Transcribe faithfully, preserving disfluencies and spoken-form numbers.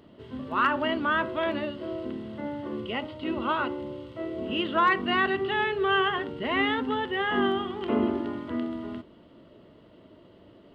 Why, when my furnace gets too hot, he's right there to turn my damper down.